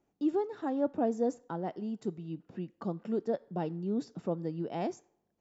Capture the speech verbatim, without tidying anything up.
even higher prices are likely to be precluded by news from the U S